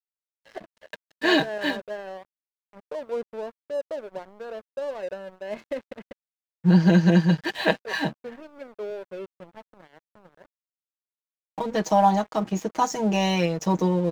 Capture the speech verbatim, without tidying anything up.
맞아요, 맞아요. 아 또 뭘 부었어? 또 뭐 만들었어? 막 이러는데 그 선생님도 베이킹 하시나요? 취미로? 어 근데 저랑 약간 비슷하신 게 저도